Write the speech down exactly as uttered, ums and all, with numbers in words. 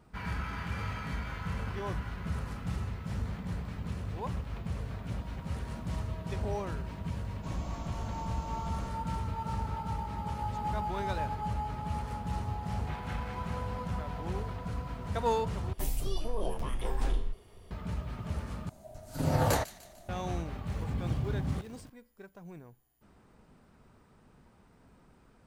Yun. Oh? The ore. Acabou, hein, galera? Acabou. Acabou. Acabou. Então, vou ficando por aqui. Não sei porque o gráfico tá ruim, não.